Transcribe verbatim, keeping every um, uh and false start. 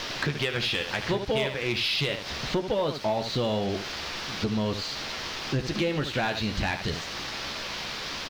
could give a shit. I could football, give a shit. Football is also the most... It's a game of strategy and tactics.